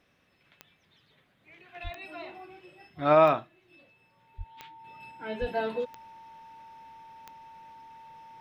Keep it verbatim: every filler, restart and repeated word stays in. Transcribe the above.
हां आज